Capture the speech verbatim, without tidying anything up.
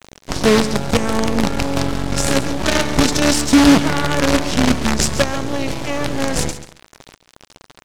closed him down. He said the rent was just too high to keep his family in this